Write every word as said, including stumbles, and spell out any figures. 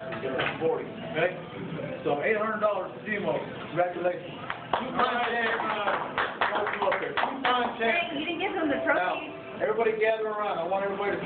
forty, okay? So eight hundred dollars to Demo. Congratulations. Two-time champion. Two-time champion. You didn't give him the trophy. Now, everybody gather around. I want everybody to